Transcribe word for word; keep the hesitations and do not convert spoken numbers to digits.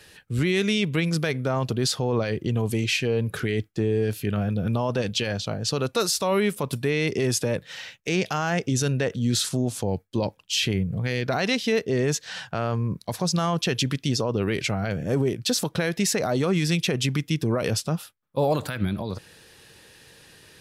really brings back down to this whole like innovation, creative, you know, and, and all that jazz, right? So the third story for today is that A I isn't that useful for blockchain, okay? The idea here is, um, of course, now ChatGPT is all the rage, right? Hey, wait, just for clarity's sake, are you all using ChatGPT to write your stuff? Oh, all the time, man, all the time.